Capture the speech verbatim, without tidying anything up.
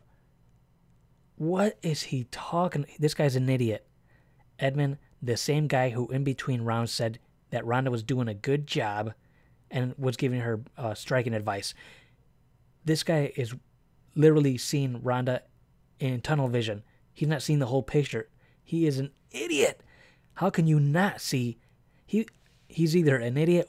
What is he talking? This guy's an idiot. Edmond, the same guy who in between rounds said that Ronda was doing a good job and was giving her uh, striking advice. This guy is literally seeing Ronda in tunnel vision. He's not seeing the whole picture. He is an idiot. How can you not see? He He's either an idiot